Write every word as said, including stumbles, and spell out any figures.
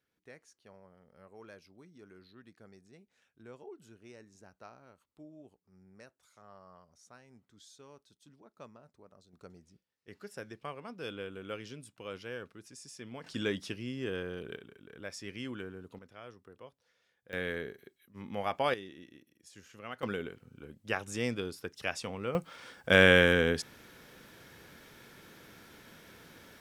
textes qui ont un, un rôle à jouer, il y a le jeu des comédiens. Le rôle du réalisateur pour mettre en scène tout ça, tu, tu le vois comment, toi, dans une comédie? Écoute, ça dépend vraiment de l'origine du projet un peu. Tu sais, si c'est moi qui l'ai écrit, euh, la série ou le, le, le court-métrage ou peu importe, euh, mon rapport est... Je suis vraiment comme le, le, le gardien de cette création-là. Euh,